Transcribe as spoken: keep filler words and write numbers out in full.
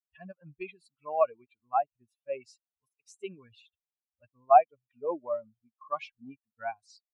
kind of ambitious glory which lighted his face was extinguished, like the light of glowworms we crush beneath the grass.